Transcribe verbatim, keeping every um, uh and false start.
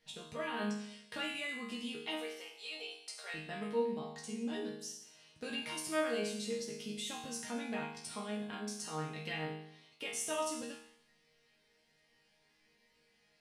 brand, Klaviyo will give you everything you need to create memorable marketing moments, building customer relationships that keep shoppers coming back time and time again. Get started with a